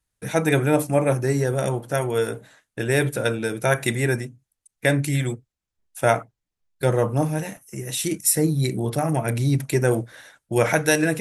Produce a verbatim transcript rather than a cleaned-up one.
حد جاب لنا في مره هديه بقى وبتاع و... اللي هي بتاع بتاع الكبيره دي، كام كيلو. فجربناها، لا يا شيء سيء وطعمه عجيب كده و... وحد قال لنا